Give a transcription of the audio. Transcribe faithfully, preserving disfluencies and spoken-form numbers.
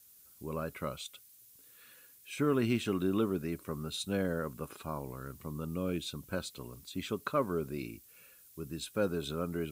will I trust. Surely he shall deliver thee from the snare of the fowler, and from the noisome pestilence. He shall cover thee with his feathers, and under his